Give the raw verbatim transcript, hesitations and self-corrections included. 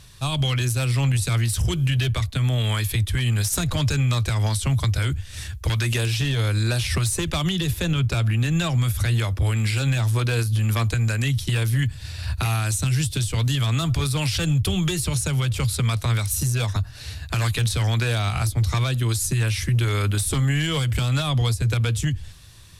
Arbre, les agents du service route du département ont effectué une cinquantaine d'interventions quant à eux pour dégager la chaussée. Parmi les faits notables, une énorme frayeur pour une jeune hervaudaise d'une vingtaine d'années qui a vu à Saint-Just-sur-Dive un imposant chêne tomber sur sa voiture ce matin vers six heures alors qu'elle se rendait à, à son travail au C H U de, de Saumur. Et puis un arbre s'est abattu